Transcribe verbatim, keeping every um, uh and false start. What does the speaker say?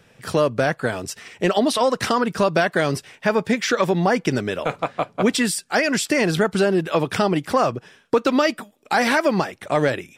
club backgrounds, and almost all the comedy club backgrounds have a picture of a mic in the middle, which is, I understand, is representative of a comedy club, but the mic, I have a mic already.